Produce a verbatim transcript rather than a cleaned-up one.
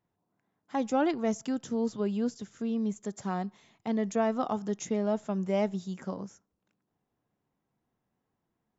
hydraulic rescue tools were used to free Mister Tan and the driver of the trailer from their vehicles